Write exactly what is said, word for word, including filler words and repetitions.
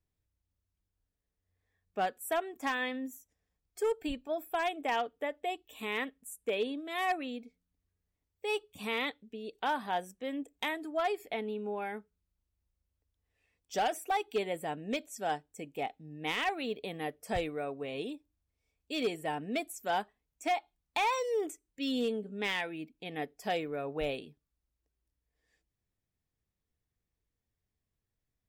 But sometimes two people find out that they can't stay married. They can't be a husband and wife anymore. Just like it is a mitzvah to get married in a Torah way, it is a mitzvah to end being married in a Torah way.